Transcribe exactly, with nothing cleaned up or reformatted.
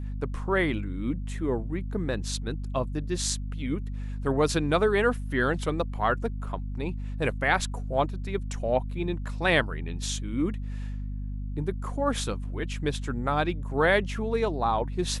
the prelude to a recommencement of the dispute, there was another interference on the part of the company, and a vast quantity of talking and clamoring ensued, in the course of which Mister Noddy gradually allowed his